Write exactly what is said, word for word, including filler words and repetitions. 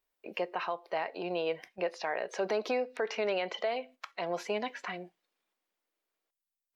get the help that you need, get started. So thank you for tuning in today, and we'll see you next time.